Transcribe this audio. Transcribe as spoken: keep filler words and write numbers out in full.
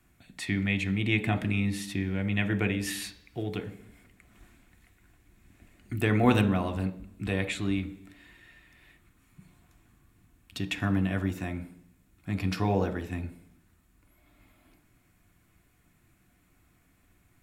to major media companies, to, I mean, everybody's older. They're more than relevant. They actually determine everything and control everything.